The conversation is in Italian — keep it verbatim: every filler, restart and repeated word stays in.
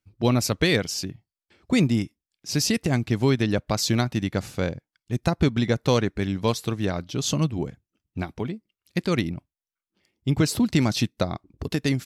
buona sapersi. Quindi, se siete anche voi degli appassionati di caffè, le tappe obbligatorie per il vostro viaggio sono due, Napoli e Torino. In quest'ultima città potete